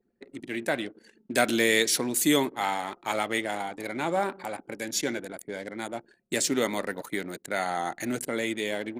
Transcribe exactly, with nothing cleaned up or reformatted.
y prioritario darle solución a, a la Vega de Granada, a las pretensiones de la ciudad de Granada, y así lo hemos recogido en nuestra, en nuestra ley de agricultura.